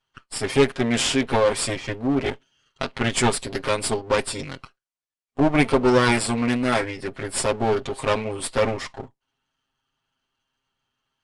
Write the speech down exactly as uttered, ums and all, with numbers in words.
с эффектами шика во всей фигуре, от прически до концов ботинок. Публика была изумлена, видя пред собой эту хромую старушку.